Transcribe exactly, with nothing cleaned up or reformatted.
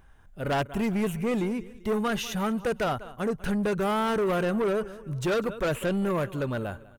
रात्री वीज गेली तेव्हा शांतता आणि थंडगार वाऱ्यामुळं जग प्रसन्न वाटलं मला.